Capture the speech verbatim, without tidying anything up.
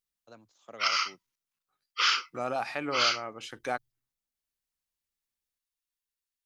بعد ما تتخرج على طول. لا لا حلو، انا بشجعك.